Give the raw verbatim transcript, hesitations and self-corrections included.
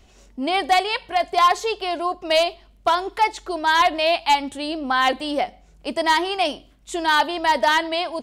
निर्दलीय प्रत्याशी के रूप में पंकज कुमार ने एंट्री मार दी है। इतना ही नहीं, चुनावी मैदान में